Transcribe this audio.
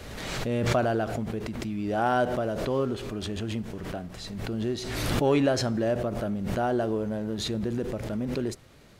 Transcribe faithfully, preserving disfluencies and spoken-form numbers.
eh, para la competitividad, para todos los procesos importantes. Entonces, hoy la Asamblea Departamental, la Gobernación del Departamento les